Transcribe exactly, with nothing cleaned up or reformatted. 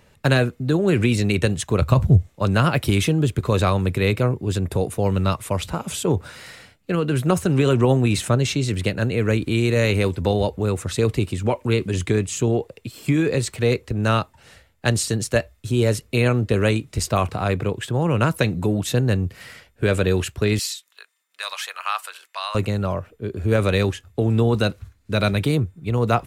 And uh, the only reason he didn't score a couple on that occasion was because Alan McGregor was in top form in that first half. So, you know, there was nothing really wrong with his finishes. He was getting into the right area, he held the ball up well for Celtic, his work rate was good. So Hugh is correct in that instance that he has earned the right to start at Ibrox tomorrow. And I think Goldson and whoever else plays the other centre half, is Balogun or whoever else, will know that they're in a game. You know, that